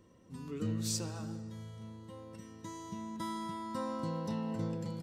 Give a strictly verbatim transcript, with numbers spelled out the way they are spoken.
blusa.